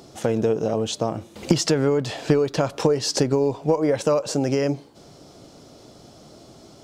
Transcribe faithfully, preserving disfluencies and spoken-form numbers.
Find out that I was starting. Easter Road, really tough place to go. What were your thoughts on the game?